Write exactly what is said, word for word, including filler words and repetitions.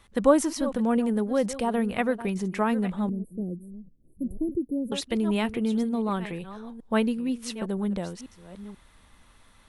The boys have spent the morning in the woods gathering evergreens and drawing them home in sleds. And twenty girls are spending the afternoon in the laundry, winding wreaths for the windows.